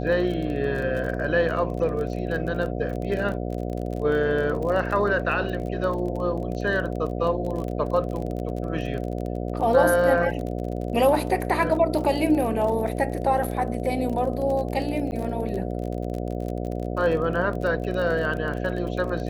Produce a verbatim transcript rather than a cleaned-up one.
ازاي الاقي افضل وسيله ان انا ابدا بيها، واحاول اتعلم كده ونسير التطور والتقدم والتكنولوجيا. خلاص تمام. ولو احتجت حاجه برضو كلمني، ولو احتجت تعرف حد تاني برضو كلمني وانا اقول لك. طيب انا هبدا كده، يعني هخلي اسامه